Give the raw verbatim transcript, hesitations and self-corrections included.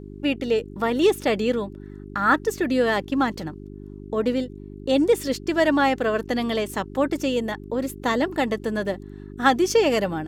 വീട്ടിലെ വലിയ study room art സ്റ്റുഡിയോയാക്കി മാറ്റണം. ഒടുവിൽ, എൻറെ സൃഷ്ടിപരമായ പ്രവർത്തനങ്ങളെ സപ്പോർട്ട് ചെയ്യുന്ന ഒരു സ്ഥലം കണ്ടെത്തുന്നത് അതിശയകരമാണ്.